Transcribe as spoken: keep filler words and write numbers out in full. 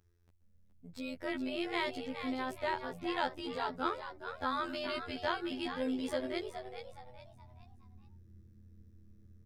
जेकर में मैच दिक्खने आस्तै अद्धी राती जागां तां मेरे पिता मिगी द्रंडी सकदे न।